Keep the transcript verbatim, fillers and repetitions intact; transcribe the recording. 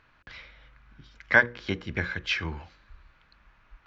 как я тебя хочу